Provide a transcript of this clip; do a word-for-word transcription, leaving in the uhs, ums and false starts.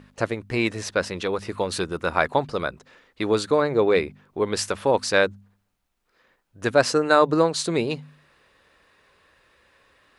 Having paid his passenger what he considered a high compliment, he was going away, where Mister Fogg said, "The vessel now belongs to me."